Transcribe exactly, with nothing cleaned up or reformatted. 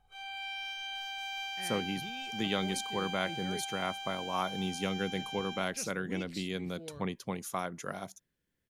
So he's the youngest quarterback in this draft by a lot, and he's younger than quarterbacks that are going to be in the twenty twenty-five draft.